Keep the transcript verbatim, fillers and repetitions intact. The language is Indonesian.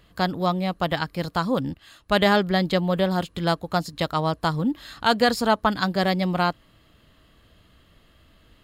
kan uangnya pada akhir tahun. Padahal belanja modal harus dilakukan sejak awal tahun agar serapan anggarannya merata.